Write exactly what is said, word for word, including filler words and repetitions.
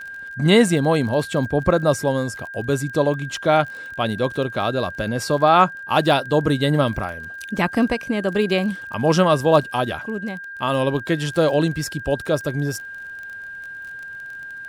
Dnes je mojím hosťom popredná slovenská obezitologička, pani doktorka Adela Penesová. Aďa, dobrý deň vám prajem. Ďakujem pekne, dobrý deň. A môžem vás volať Aďa? Kľudne. Áno, lebo keďže to je olympijský podcast, tak my